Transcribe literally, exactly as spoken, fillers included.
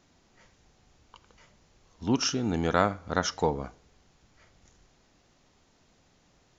лучшие номера рожкова